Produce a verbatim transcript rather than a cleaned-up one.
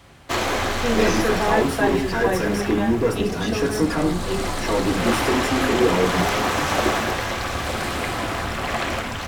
Wer die Vertrauenswürdigkeit seines Gegenübers nicht einschätzen kann, schaut ihm nicht tief in die Augen.